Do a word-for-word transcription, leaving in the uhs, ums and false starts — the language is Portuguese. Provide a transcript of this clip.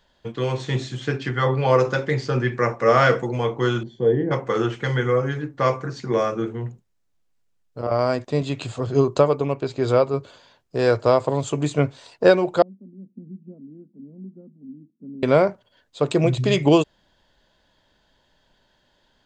Então, assim, se você tiver alguma hora até pensando em ir para a praia, por alguma coisa disso aí, rapaz, acho que é melhor evitar para esse lado, viu? Ah, entendi que foi- eu tava dando uma pesquisada, é, tava falando sobre isso mesmo. É, no caso também, assim, Rio de Janeiro também é um lugar bonito também, né? Só que é muito Uhum. perigoso.